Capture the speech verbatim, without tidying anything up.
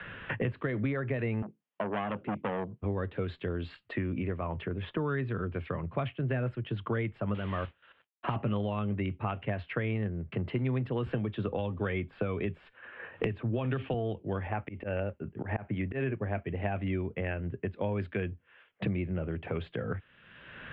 It's great. We are getting a lot of people who are toasters to either volunteer their stories or they're throwing questions at us, which is great. Some of them are hopping along the podcast train and continuing to listen, which is all great. So it's it's wonderful. We're happy to we're happy you did it. We're happy to have you, and it's always good to meet another toaster.